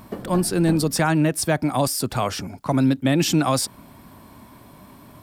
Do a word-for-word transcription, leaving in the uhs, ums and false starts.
uns in den sozialen Netzwerken auszutauschen, kommen mit Menschen aus